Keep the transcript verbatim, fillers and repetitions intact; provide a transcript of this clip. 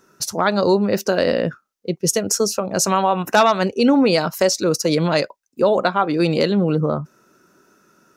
restauranter åbne efter øh, et bestemt tidspunkt. Altså man var, der var man endnu mere fastlåst herhjemme, og i, i år, der har vi jo egentlig alle muligheder.